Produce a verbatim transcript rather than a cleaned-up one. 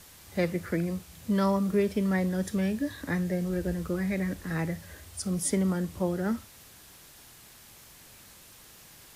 heavy cream. Now I'm grating my nutmeg, and then we're going to go ahead and add some cinnamon powder.